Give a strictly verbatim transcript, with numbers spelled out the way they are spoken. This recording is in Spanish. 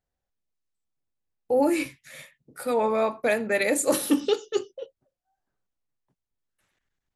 Uy, ¿cómo me va a aprender eso?